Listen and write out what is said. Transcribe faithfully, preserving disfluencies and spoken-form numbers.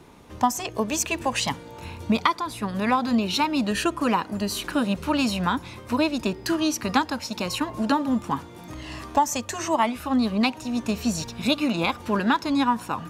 Pensez aux biscuits pour chiens. Mais attention, ne leur donnez jamais de chocolat ou de sucreries pour les humains pour éviter tout risque d'intoxication ou d'embonpoint. Pensez toujours à lui fournir une activité physique régulière pour le maintenir en forme.